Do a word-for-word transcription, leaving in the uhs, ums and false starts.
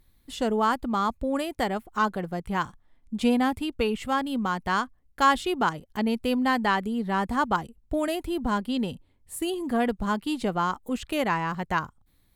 શરૂઆતમાં પુણે તરફ આગળ વધ્યા, જેનાથી પેશવાની માતા કાશીબાઈ અને તેમના દાદી રાધાબાઈ પુણેથી ભાગીને સિંહગઢ ભાગી જવા ઉશ્કેરાયા હતા.